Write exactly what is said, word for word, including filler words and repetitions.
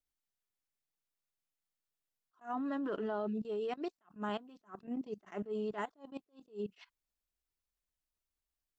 Không, em lựa lờm gì, em biết tập mà, em đi tập thì tại vì đã chơi P-T thì